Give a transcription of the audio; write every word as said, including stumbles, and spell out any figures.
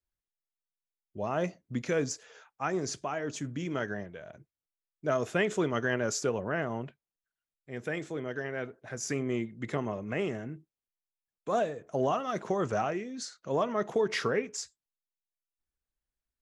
Why? Because I inspire to be my granddad. Now, thankfully, my granddad's still around. And thankfully, my granddad has seen me become a man. But a lot of my core values, a lot of my core traits,